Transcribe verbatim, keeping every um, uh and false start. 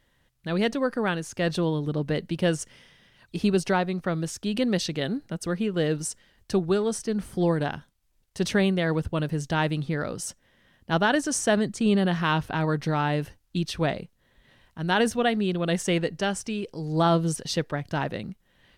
Now, we had to work around his schedule a little bit because he was driving from Muskegon, Michigan, that's where he lives, to Williston, Florida, to train there with one of his diving heroes. Now, that is a seventeen and a half hour drive each way. And that is what I mean when I say that Dusty loves shipwreck diving.